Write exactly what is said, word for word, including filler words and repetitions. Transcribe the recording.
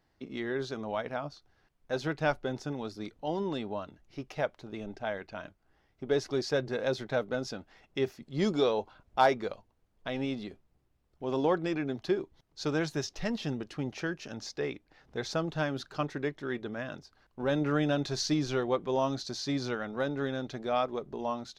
years in the White House, Ezra Taft Benson was the only one he kept the entire time. He basically said to Ezra Taft Benson, if you go, I go. I need you. Well, the Lord needed him too. So there's this tension between church and state. There's sometimes contradictory demands. Rendering unto Caesar what belongs to Caesar, and rendering unto God what belongs